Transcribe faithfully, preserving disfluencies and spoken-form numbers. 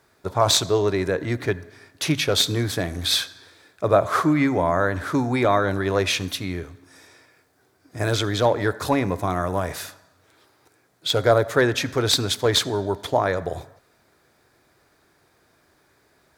the possibility that you could teach us new things about who you are and who we are in relation to you. And as a result, your claim upon our life. So God, I pray that you put us in this place where we're pliable.